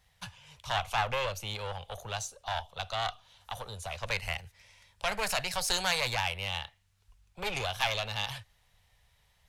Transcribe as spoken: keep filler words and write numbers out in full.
ถอด founder กับ ซี อี โอ ของ Oculus ออกแล้วก็เอาคนอื่นใส่เข้าไปแทนเพราะฉะนั้นบริษัทที่เขาซื้อมาใหญ่ๆเนี่ยไม่เหลือใครแล้วนะฮะ